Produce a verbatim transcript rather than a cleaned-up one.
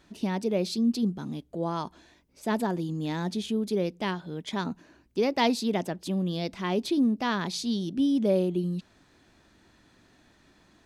听这个新进榜的歌哦，三十二名这首这个大合唱，伫咧台视六十周年的台庆大戏美丽人。